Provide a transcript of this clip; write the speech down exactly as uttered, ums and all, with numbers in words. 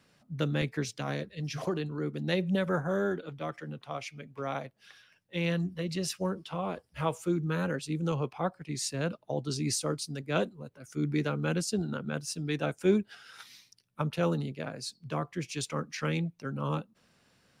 The Maker's Diet and Jordan Rubin. They've never heard of Doctor Natasha McBride, and they just weren't taught how food matters, even though Hippocrates said all disease starts in the gut. Let thy food be thy medicine and thy medicine be thy food. I'm telling you guys, doctors just aren't trained. They're not